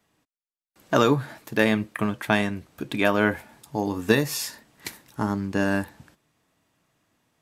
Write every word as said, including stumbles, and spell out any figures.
Hello, today I'm going to try and put together all of this, and uh,